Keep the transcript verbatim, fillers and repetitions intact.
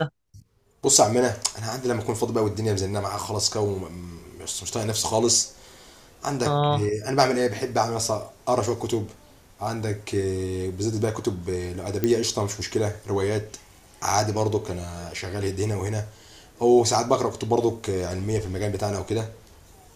بص يا عمنا، انا عندي لما اكون فاضي بقى والدنيا مزنقه معايا خالص كده وم- مش مش طايق نفسي خالص. عندك اه. آه، انا بعمل ايه؟ بحب اعمل مثلا اقرا شويه كتب. عندك آه، بالذات بقى كتب آه، لو ادبيه قشطه مش مشكله، روايات عادي برضو، انا شغال هنا وهنا. او ساعات بقرا كتب برضو علميه في المجال بتاعنا وكده.